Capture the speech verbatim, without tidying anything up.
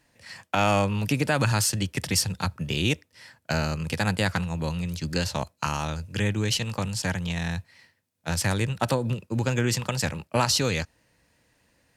Um, mungkin kita bahas sedikit recent update. Um, kita nanti akan ngomongin juga soal graduation konsernya uh, Celine. Atau bukan graduation konser, last show ya.